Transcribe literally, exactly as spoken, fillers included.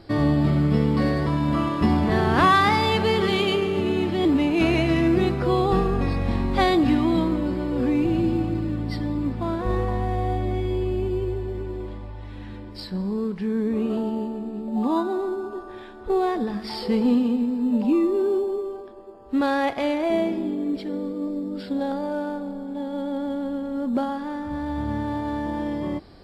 So dream on while I sing you my angel's lullaby.